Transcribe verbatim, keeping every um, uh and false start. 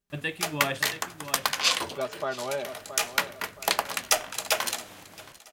Até que gosta, até que gosta. Gaspar Noé, Gaspar Noé.